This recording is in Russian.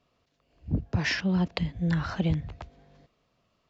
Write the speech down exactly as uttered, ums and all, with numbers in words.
пошла ты нахрен